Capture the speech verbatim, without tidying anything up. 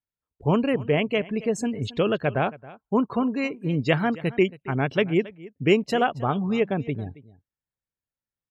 Phone ᱨᱮ bank application install ᱟᱠᱟᱫᱟ ᱩᱱ ᱠᱷᱚᱱ ᱜᱮ ᱤᱧ ᱡᱟᱦᱟᱱ ᱠᱟᱹᱴᱤᱡ ᱟᱱᱟᱴ ᱞᱟᱹᱜᱤᱫ ᱵᱮᱝᱠ ᱪᱟᱞᱟᱜ ᱵᱟᱝ ᱦᱩᱭ ᱟᱠᱟᱱ ᱛᱤᱧᱟ ᱾